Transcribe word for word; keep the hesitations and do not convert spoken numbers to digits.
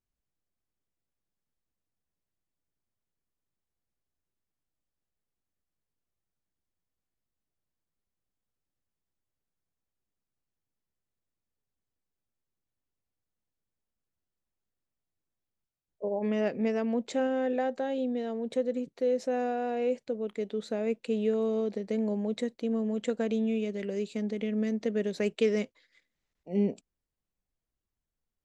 O me da, me da mucha lata y me da mucha tristeza esto porque tú sabes que yo te tengo mucho estima y mucho cariño, ya te lo dije anteriormente, pero sabes que de- mm,